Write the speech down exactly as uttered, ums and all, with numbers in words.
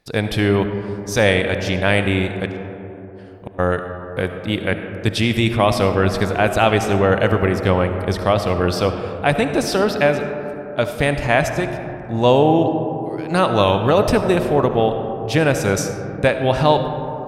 into, say, a G ninety a, or a, a, the G V crossovers, because that's obviously where everybody's going, is crossovers. So I think this serves as a fantastic, low, not low, relatively affordable genesis that will help